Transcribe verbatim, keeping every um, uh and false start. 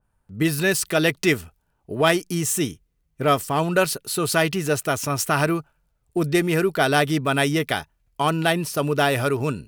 Business collective, वाइइसी र founders society जस्ता संस्थाहरू उद्यमीहरूका लागि बनाइएका अनलाइन समुदायहरू हुन्।